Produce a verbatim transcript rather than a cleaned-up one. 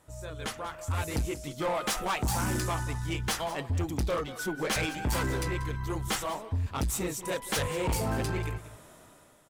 I done hit the yard twice. I ain't about to get on and do thirty-two or eighty. Cause a nigga through song, I'm ten steps ahead. A nigga